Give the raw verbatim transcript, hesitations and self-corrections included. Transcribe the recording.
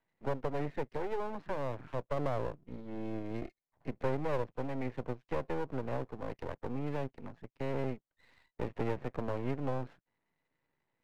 cuando me dice que oye vamos a, a tal lado y, y pues me responde y me dice pues ya tengo planeado como de que la comida y que no sé qué, y, este ya sé cómo irnos.